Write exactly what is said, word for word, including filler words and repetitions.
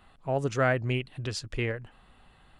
All the dried meat had disappeared.